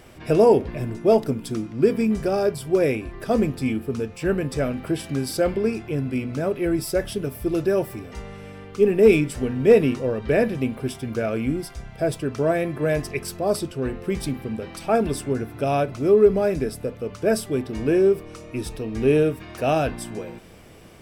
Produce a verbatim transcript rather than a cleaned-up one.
Hello and welcome to Living God's Way, coming to you from the Germantown Christian Assembly in the Mount Airy section of Philadelphia. In an age when many are abandoning Christian values, Pastor Brian Grant's expository preaching from the timeless Word of God will remind us that the best way to live is to live God's way.